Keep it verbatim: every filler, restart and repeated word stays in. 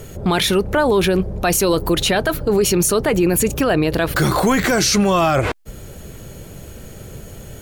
Маршрут проложен. Поселок Курчатов, восемьсот одиннадцать километров. Какой кошмар!